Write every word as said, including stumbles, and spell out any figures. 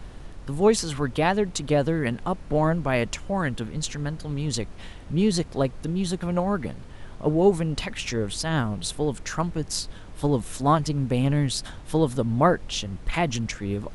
The voices were gathered together and upborne by a torrent of instrumental music, music like the music of an organ, a woven texture of sounds, full of trumpets, full of flaunting banners, full of the march and pageantry of